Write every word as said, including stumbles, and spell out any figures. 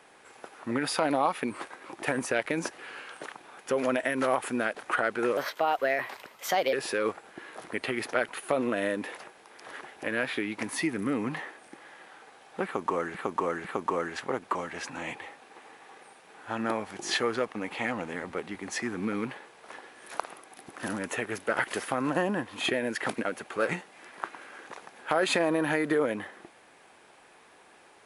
I'm gonna sign off in ten seconds. Don't want to end off in that crappy little spot where the site is. So I'm gonna take us back to Funland. And actually you can see the moon. Look how gorgeous, how gorgeous, how gorgeous. What a gorgeous night. I don't know if it shows up on the camera there, but you can see the moon. And I'm gonna take us back to Funland, and Shannon's coming out to play. Hi Shannon, how you doing?